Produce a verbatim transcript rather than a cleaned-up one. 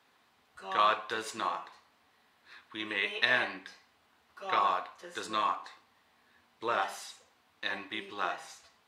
God, God does not. We may end. God does not. Bless and be blessed.